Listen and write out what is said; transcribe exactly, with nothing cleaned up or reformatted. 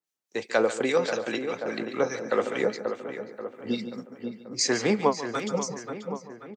escalofríos, las películas, películas de escalofríos, escalofríos, y, y, y es el mismo, es el mismo, es el mismo.